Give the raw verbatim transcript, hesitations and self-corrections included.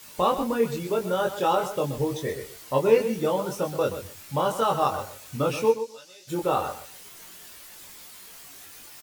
પાપમય જીવનના ચાર સ્તંભો છે અવૈધ યૌન સંબંધ, માંસાહાર, નશો અને જુગાર.